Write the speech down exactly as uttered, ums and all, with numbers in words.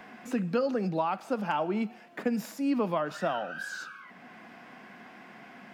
basic building blocks of how we conceive of ourselves.